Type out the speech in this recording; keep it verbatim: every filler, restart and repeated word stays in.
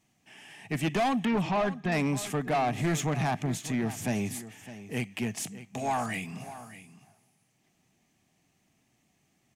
If you don't do hard things for God, here's what happens to your faith. It gets boring.